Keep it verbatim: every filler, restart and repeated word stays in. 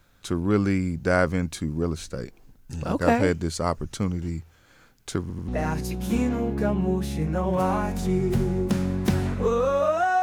to really dive into real estate. Like okay. I've had this opportunity to.